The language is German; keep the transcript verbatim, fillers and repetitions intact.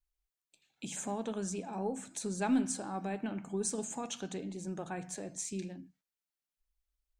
Ich fordere Sie auf, zusammenzuarbeiten und größere Fortschritte in diesem Bereich zu erzielen.